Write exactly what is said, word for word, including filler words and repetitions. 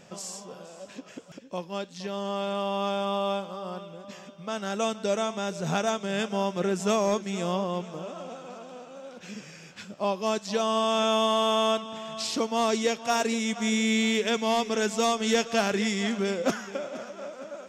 آقا جان من الان دارم از حرم امام رضا میام. آقا جان شما یه غریبی، امام رضا یه غریبه.